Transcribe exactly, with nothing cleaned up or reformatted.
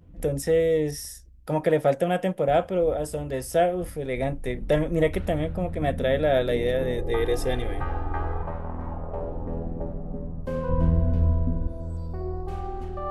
Entonces, como que le falta una temporada, pero hasta donde está, uf, elegante. También- mira que también como que me atrae la, la idea de, de ver ese anime.